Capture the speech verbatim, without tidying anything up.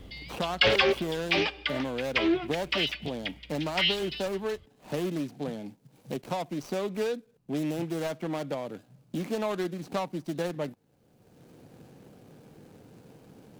Chocolate, cherry, amaretto. Breakfast blend. And my very favorite, Haley's blend. A coffee so good, we named it after my daughter. You can order these coffees today by